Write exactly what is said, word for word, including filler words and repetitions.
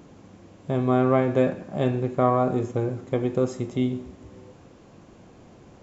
am I right that Ankara is a capital city